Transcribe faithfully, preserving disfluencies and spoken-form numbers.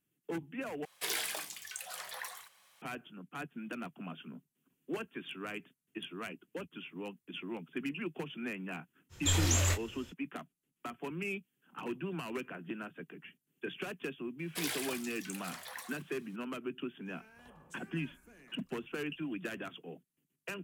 Obi a party no party ndana koma so no. What is right is right. What is wrong is wrong. So if you question enya, people must also speak up. But for me, I will do my work as general secretary. The structures will be free to one year juma. Not say be number two senior. At least to prosperity will judge us all. And